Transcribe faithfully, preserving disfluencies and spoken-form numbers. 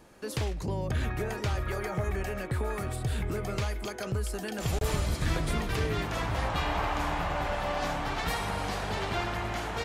This folklore, good life, yo, you heard it in the chorus. Living life like I'm listening to voice.